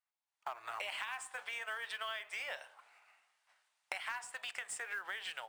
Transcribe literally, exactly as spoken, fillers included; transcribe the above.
I don't know. It has to be an original idea. It has to be considered original.